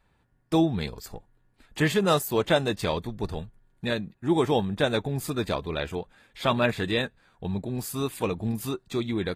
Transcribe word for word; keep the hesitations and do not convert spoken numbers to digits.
都没有错，只是呢所站的角度不同。那如果说我们站在公司的角度来说，上班时间我们公司付了工资，就意味着